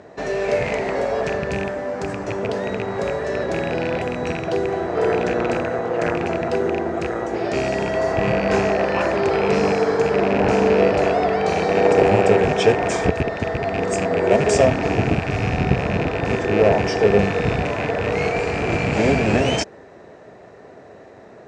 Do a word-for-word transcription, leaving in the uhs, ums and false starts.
Dahinter den Jet. Jetzt sind wir langsam. Mit höherer Anstellung. Boden links.